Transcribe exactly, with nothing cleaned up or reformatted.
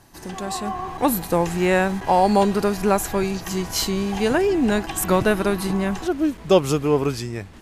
W tym czasie o zdrowie, o mądrość dla swoich dzieci, wiele innych, zgodę w rodzinie. Żeby dobrze było w rodzinie.